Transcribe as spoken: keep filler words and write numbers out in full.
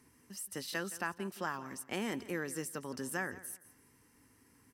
to show-stopping flowers and irresistible desserts.